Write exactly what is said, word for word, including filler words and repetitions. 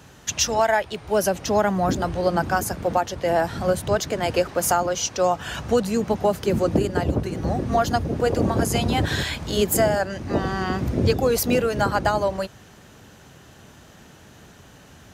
Вчора і позавчора можна було на касах побачити листочки, на яких писало, що по дві упаковки води на людину можна купити в магазині. І це м, якоюсь мірою нагадало мені